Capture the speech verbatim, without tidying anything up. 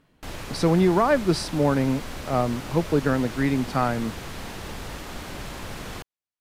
So when you arrived this morning, um, hopefully during the greeting time,